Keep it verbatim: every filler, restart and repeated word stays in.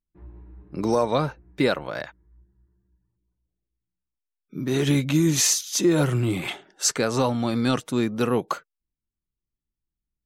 Глава первая. «Берегись, терни», — сказал мой мертвый друг.